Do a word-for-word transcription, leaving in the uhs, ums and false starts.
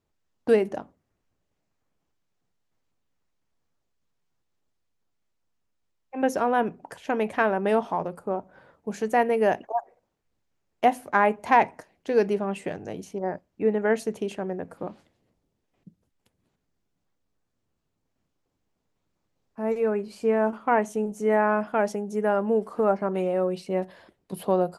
对的。Campus Online 上面看了没有好的课，我是在那个 F I Tech 这个地方选的一些 University 上面的课，还有一些赫尔辛基啊，赫尔辛基的慕课上面也有一些不错的课。